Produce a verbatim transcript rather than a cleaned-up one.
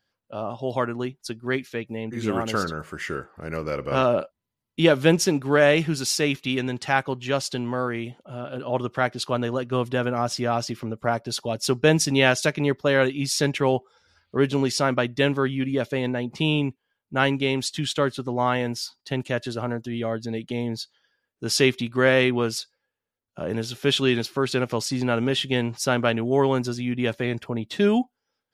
uh, wholeheartedly. It's a great fake name. He's a honest. returner for sure. I know that about uh, him. Yeah, Vincent Gray, who's a safety, and then tackled Justin Murray uh, all to the practice squad, and they let go of Devin Asiasi from the practice squad. So Benson, yeah, second-year player at East Central, originally signed by Denver, U D F A in nineteen, nine games, two starts with the Lions, ten catches, one hundred three yards in eight games. The safety Gray was uh, in his officially in his first N F L season out of Michigan, signed by New Orleans as a U D F A in twenty-two.